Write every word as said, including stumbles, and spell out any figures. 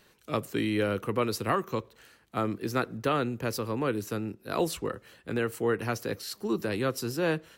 of the uh, korbanos that are cooked um, is not done Pesach HaMoed, it's done elsewhere, and therefore it has to exclude that. Yatzazeh